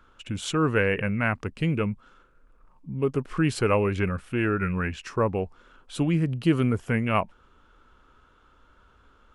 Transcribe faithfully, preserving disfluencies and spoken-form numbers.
to survey and map the kingdom, but the priests had always interfered and raised trouble, so we had given the thing up.